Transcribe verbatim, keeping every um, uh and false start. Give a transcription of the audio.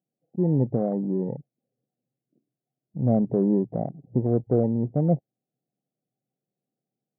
勤務とはいえ、なんというか、仕事にその